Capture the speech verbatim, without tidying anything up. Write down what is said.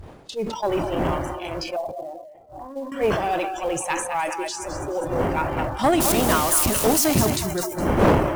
to polyphenols, antioxidants, and prebiotic polysaccharides which support your gut health. Polyphenols can also help to